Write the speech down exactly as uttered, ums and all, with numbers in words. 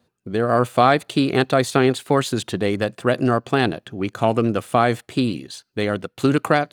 There are five key anti-science forces today that threaten our planet. We call them the five Ps. They are the plutocrats,